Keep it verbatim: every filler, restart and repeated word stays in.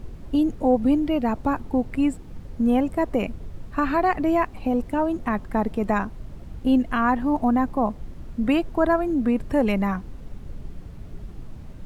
ᱤᱧ ᱳᱵᱷᱮᱱ ᱨᱮ ᱨᱟᱯᱟᱜ ᱠᱩᱠᱤᱡ ᱧᱮᱞ ᱠᱟᱛᱮ ᱦᱟᱦᱟᱲᱟᱜ ᱨᱮᱭᱟᱜ ᱦᱮᱞᱠᱟᱣ ᱤᱧ ᱟᱴᱠᱟᱨ ᱠᱮᱫᱟ ᱾ ᱤᱧ ᱟᱨᱦᱚᱸ ᱚᱱᱟ ᱠᱚ ᱵᱮᱠ ᱠᱚᱨᱟᱣᱤᱧ ᱵᱤᱨᱛᱷᱟᱹ ᱞᱮᱱᱟ ᱾